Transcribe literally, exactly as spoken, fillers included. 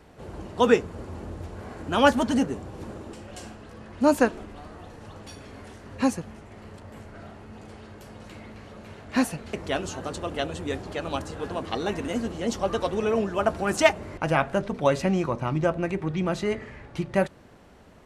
কবে? নামাজ পড়তে যেতে? না স্যার। হ্যাঁ স্যার। হ্যাঁ স্যার। কেন সকাল সকাল কেন এসে ইয়ার্কি কেন মারছিস বল? তোমার ভালো লাগছে না? জানিস জানিস সকাল থেকে কতগুলো উল্টোপাল্টা ফোন এসেছে। আচ্ছা আপনার তো পয়সা নিয়ে কথা, আমি তো আপনাকে প্রতি মাসে ঠিকঠাক